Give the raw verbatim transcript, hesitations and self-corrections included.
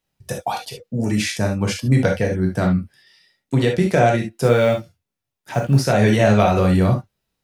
De atya úristen, most mibe kerültem? Ugye Picard itt, hát muszáj, hogy elvállalja,